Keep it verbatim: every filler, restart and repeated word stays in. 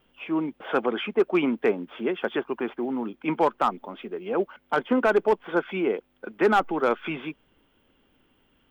acțiuni săvârșite cu intenție, și acest lucru este unul important, consider eu, acțiuni care pot să fie de natură fizică,